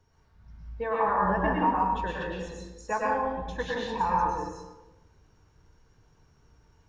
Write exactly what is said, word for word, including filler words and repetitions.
There are eleven Baptist churches, several patricians' houses.